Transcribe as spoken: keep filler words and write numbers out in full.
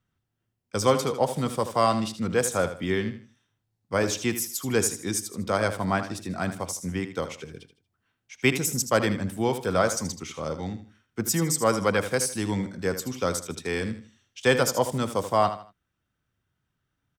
Er sollte offene Verfahren nicht nur deshalb wählen, weil es stets zulässig ist und daher vermeintlich den einfachsten Weg darstellt. Spätestens bei dem Entwurf der Leistungsbeschreibung bzw. bei der Festlegung der Zuschlagskriterien stellt das offene Verfahren